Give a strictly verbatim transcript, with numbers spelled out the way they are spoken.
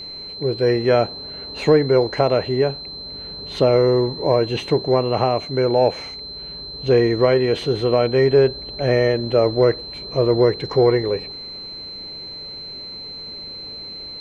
with a uh, three mil cutter here. So I just took one and a half mil off the radiuses that I needed, and uh, worked, uh, worked accordingly.